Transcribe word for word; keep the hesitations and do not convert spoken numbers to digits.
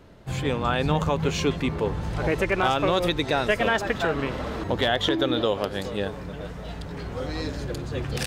I know how to shoot people. Okay, take a nice uh, photo. Not with the gun. Take so. a nice picture of me. Okay, actually turn it off, I think, yeah.